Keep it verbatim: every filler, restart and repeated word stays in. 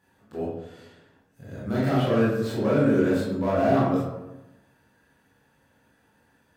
på. Men kanske var det lite svårare nu eftersom det bara är andra